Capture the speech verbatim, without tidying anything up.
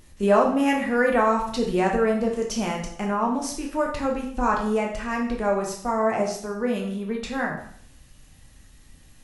The old man hurried off to the other end of the tent, and almost before Toby thought he had time to go as far as the ring, he returned.